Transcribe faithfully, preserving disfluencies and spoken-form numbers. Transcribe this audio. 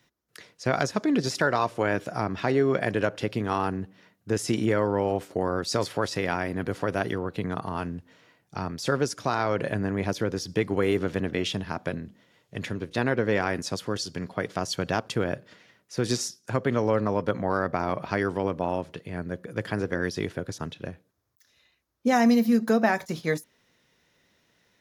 So I was hoping to just start off with um, how you ended up taking on the C E O role for Salesforce A I. And before that, you're working on um, Service Cloud. And then we had sort of this big wave of innovation happen in terms of generative A I, and Salesforce has been quite fast to adapt to it. So just hoping to learn a little bit more about how your role evolved and the, the kinds of areas that you focus on today. Yeah, I mean, if you go back to here,